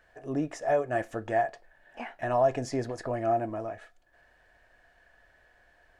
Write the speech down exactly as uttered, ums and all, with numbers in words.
It leaks out and I forget. Yeah. And all I can see is what's going on in my life.